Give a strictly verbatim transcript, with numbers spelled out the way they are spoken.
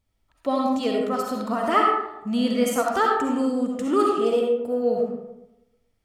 पङ्क्तिहरू प्रस्तुत गर्दा निर्देशक त टुलुटुलु हेरेको।